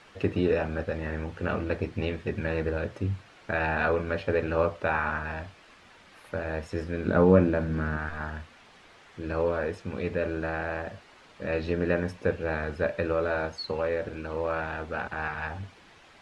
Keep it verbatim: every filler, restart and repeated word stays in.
كتير عامة، يعني ممكن أقول لك اتنين في دماغي دلوقتي. آه، أول مشهد اللي هو بتاع في السيزون الأول، لما اللي هو اسمه ايه ده، اللي جيمي لانستر زق الولد الصغير اللي هو بقى